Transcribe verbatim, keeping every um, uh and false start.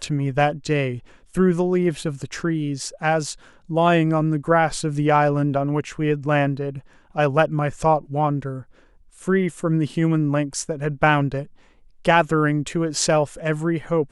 to me that day through the leaves of the trees, as, lying on the grass of the island on which we had landed, I let my thought wander, free from the human links that had bound it, gathering to itself every hope